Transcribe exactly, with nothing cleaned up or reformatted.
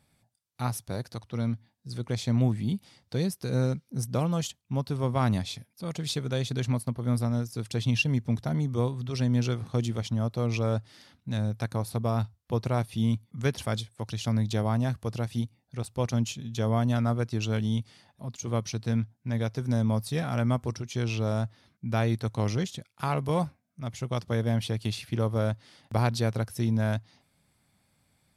aspekt, o którym zwykle się mówi, to jest zdolność motywowania się, co oczywiście wydaje się dość mocno powiązane z wcześniejszymi punktami, bo w dużej mierze chodzi właśnie o to, że taka osoba potrafi wytrwać w określonych działaniach, potrafi rozpocząć działania, nawet jeżeli odczuwa przy tym negatywne emocje, ale ma poczucie, że daje to korzyść, albo na przykład pojawiają się jakieś chwilowe, bardziej atrakcyjne